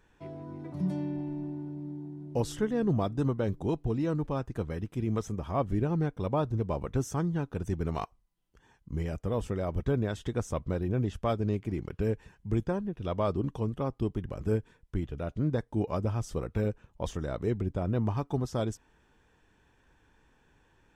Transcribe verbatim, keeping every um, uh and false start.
ඔස්ට්‍රේලියානු මධ්‍යම බැංකුව පොලි අනුපාතික වැඩි කිරීම සඳහා විරාමයක් ලබා දෙන බවට සංඥා කර තිබෙනවා. මේ අතර ඔස්ට්‍රේලියාවට න්‍යෂ්ටික සබ්මැරින නිෂ්පාදනය කිරීමට බ්‍රිතාන්‍යයට ලබා දුන් කොන්ත්‍රාත්තුව පිළිබඳ පීටර් ඩටන් දැක් වූ අදහස් වලට ඔස්ට්‍රේලියාවේ බ්‍රිතාන්‍ය මහ කොමසාරිස්